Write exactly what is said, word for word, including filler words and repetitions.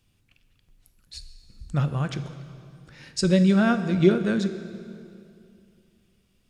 It's not logical. So then you have, the, you have those